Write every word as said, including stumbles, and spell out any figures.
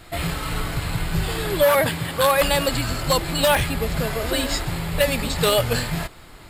Lord, Lord, in the name of Jesus, Lord, please Lord, keep us covered. Please, let me be stuck.